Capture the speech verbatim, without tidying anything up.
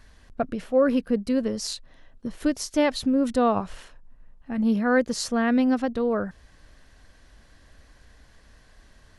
But before he could do this, the footsteps moved off, and he heard the slamming of a door.